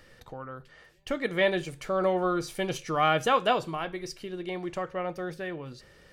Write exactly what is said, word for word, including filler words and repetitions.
quarter. Took advantage of turnovers, finished drives. That, that was my biggest key to the game we talked about on Thursday was